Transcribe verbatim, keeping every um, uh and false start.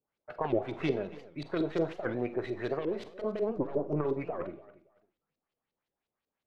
com oficines, instal·lacions tècniques i serveis, també un auditori.